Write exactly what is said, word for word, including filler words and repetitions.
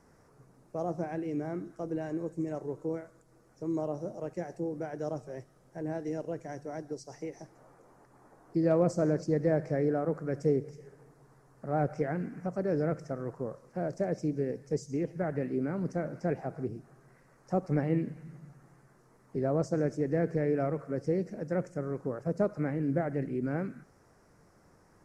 فرفع الإمام قبل أن أكمل الركوع ثم ركعت بعد رفعه، هل هذه الركعة تعد صحيحة؟ إذا وصلت يداك إلى ركبتيك راكعا فقد أدركت الركوع، فتأتي بالتسبيح بعد الإمام وتلحق به، تطمئن. إذا وصلت يداك إلى ركبتيك أدركت الركوع فتطمئن بعد الإمام